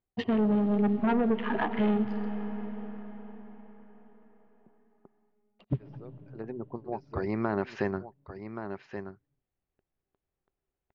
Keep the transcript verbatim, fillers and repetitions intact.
لما عملوا الحلقة كام. بالظبط، لازم نكون واقعيين مع نفسنا.